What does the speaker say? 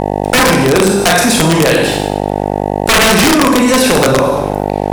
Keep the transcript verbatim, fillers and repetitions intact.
ingénieuse axée sur le numérique. Par la géolocalisation d'abord.